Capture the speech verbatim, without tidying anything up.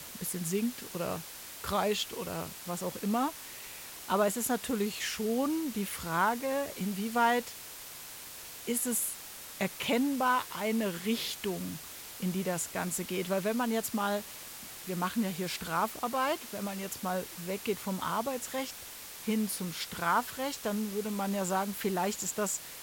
ein bisschen singt oder kreischt oder was auch immer. Aber es ist natürlich schon die Frage, inwieweit ist es erkennbar eine Richtung, in die das Ganze geht. Weil wenn man jetzt mal, wir machen ja hier Strafarbeit, wenn man jetzt mal weggeht vom Arbeitsrecht hin zum Strafrecht, dann würde man ja sagen, vielleicht ist das